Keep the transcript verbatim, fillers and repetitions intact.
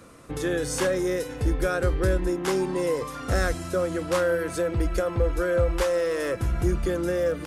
Just say it, you gotta really mean it. Act on your words and become a real man. You can live